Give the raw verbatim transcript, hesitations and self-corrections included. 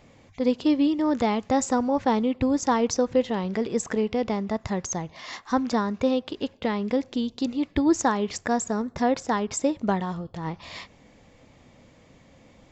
तो देखिए we know that the some of any two sides of A triangle is greater than the third side. हम जानते हैं कि एक ट्राइंगल की किन्हीं टू साइड्स का सम थर्ड साइड से बड़ा होता है।